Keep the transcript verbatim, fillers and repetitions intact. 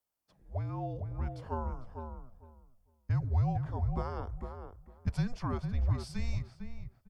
will return. It will come back. It's interesting. We see